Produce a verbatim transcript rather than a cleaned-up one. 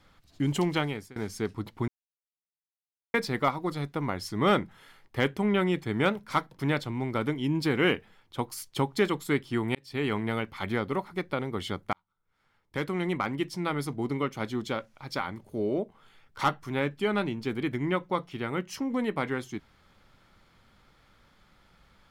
윤 총장의 에스엔에스에 본 제가 하고자 했던 말씀은 대통령이 되면 각 분야 전문가 등 인재를 적, 적재적소에 기용해 제 역량을 발휘하도록 하겠다는 것이었다. 대통령이 만기 친남에서 모든 걸 좌지우지하지 않고 각 분야에 뛰어난 인재들이 능력과 기량을 충분히 발휘할 수 있다.